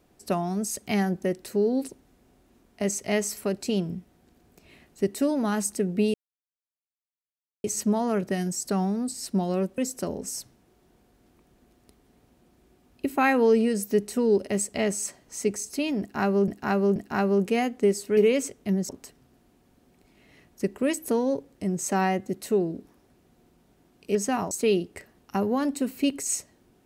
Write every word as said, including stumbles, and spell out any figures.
stones and the tool S S fourteen. The tool must be smaller than stones, smaller crystals. If I will use the tool S S sixteen, I will I will I will get this result. The crystal inside the tool is our stake. I want to fix